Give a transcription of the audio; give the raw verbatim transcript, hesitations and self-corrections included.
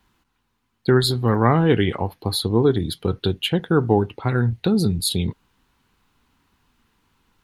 There is a variety of possibilities, but the checkerboard pattern doesn't seem